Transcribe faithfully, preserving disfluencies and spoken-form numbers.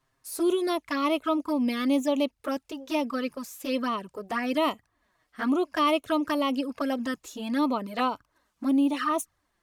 सुरुमा कार्यक्रमको म्यानेजरले प्रतिज्ञा गरेको सेवाहरूको दायरा हाम्रो कार्यक्रमका लागि उपलब्ध थिएन भनेर म निराश